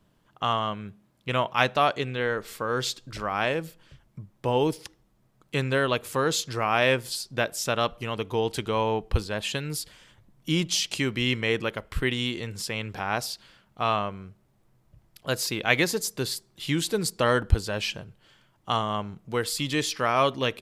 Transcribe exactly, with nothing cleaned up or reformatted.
Um, you know, I thought in their first drive, both in their like first drives that set up, you know, the goal to go possessions, each Q B made like a pretty insane pass. Um, let's see. I guess it's this Houston's third possession, um, where C J Stroud like